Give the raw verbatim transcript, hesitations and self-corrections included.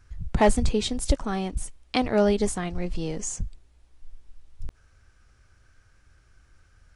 presentations to clients, and early design reviews.